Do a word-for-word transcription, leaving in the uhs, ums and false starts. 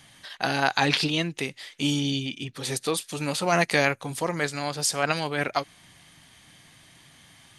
a- al cliente y, y pues estos pues no se van a quedar conformes, ¿no? O sea, se van a mover